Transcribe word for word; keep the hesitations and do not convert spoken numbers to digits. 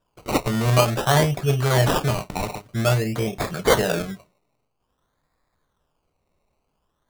Mumbai Glass Mumbai Dome.